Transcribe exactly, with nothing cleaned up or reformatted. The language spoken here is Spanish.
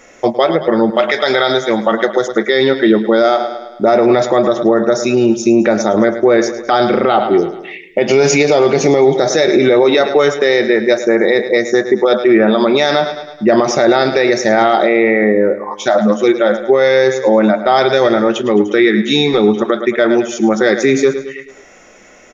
un parque, pero no un parque tan grande, sino un parque pues pequeño que yo pueda dar unas cuantas vueltas sin, sin cansarme pues tan rápido. Entonces sí es algo que sí me gusta hacer y luego ya pues de, de, de hacer ese tipo de actividad en la mañana, ya más adelante, ya sea, eh, o sea, dos horitas después o en la tarde o en la noche me gusta ir al gym, me gusta practicar muchísimos ejercicios.